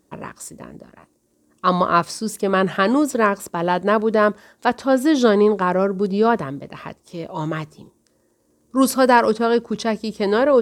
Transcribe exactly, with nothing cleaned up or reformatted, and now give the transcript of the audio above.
رقصیدن دارد. اما افسوس که من هنوز رقص بلد نبودم و تازه ژانین قرار بود یادم بدهد که آمدیم. روزها در اتاق کوچکی کنار